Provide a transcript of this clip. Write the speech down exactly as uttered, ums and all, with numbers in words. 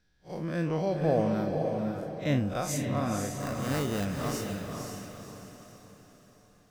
Men då har barnen ändrat.